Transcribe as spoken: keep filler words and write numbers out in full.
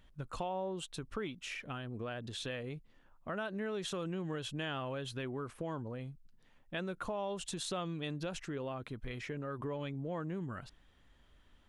The calls to preach, I am glad to say, are not nearly so numerous now as they were formerly, and the calls to some industrial occupation are growing more numerous.